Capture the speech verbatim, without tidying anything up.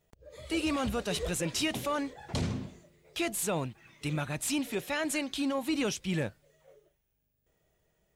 Digimon wird euch präsentiert von Kidzone, dem Magazin für Fernsehen, Kino, Videospiele.